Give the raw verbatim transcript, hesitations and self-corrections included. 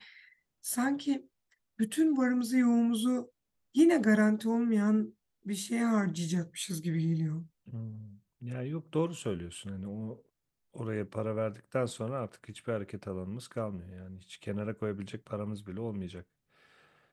sanki bütün varımızı yoğumuzu yine garanti olmayan bir şeye harcayacakmışız gibi geliyor. Hmm. Ya yok, doğru söylüyorsun. Hani o oraya para verdikten sonra artık hiçbir hareket alanımız kalmıyor. Yani hiç kenara koyabilecek paramız bile olmayacak.